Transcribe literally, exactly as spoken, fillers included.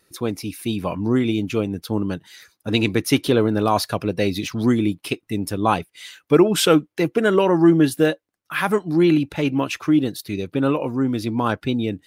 twenty fever. I'm really enjoying the tournament. I think in particular in the last couple of days, it's really kicked into life. But also, there have been a lot of rumors that I haven't really paid much credence to. There have been a lot of rumors, in my opinion,